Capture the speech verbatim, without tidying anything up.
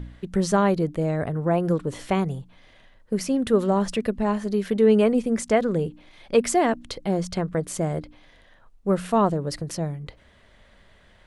He presided there and wrangled with Fanny, who seemed to have lost her capacity for doing anything steadily, except, as Temperance said, where father was concerned.